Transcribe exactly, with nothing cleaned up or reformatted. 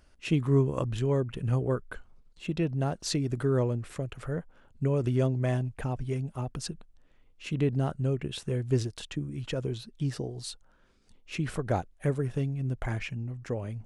She grew absorbed in her work. She did not see the girl in front of her, nor the young man copying opposite. She did not notice their visits to each other's easels. She forgot everything in the passion of drawing.